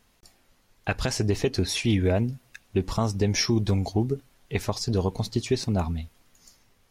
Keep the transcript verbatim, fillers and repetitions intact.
Après sa défaite au Sui Yuan, le prince Demchou Dongrub est forcé de reconstituer son armée.